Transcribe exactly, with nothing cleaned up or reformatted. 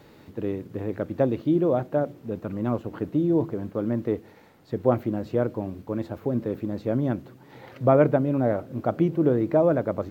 desde el capital de giro hasta determinados objetivos que eventualmente se puedan financiar con, con esa fuente de financiamiento. Va a haber también una, un capítulo dedicado a la capacitación